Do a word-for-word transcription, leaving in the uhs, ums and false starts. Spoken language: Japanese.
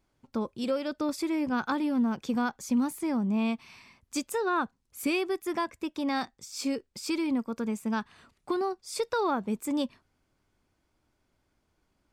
といろいろと種類があるような気がしますよね。実は生物学的な種、種類のことですが、この種とは別に